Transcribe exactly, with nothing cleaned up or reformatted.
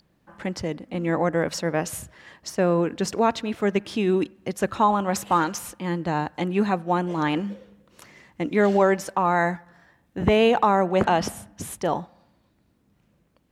printed in your order of service. So just watch me for the cue. It's a call and response, and uh, and you have one line. And your words are, "They are with us still."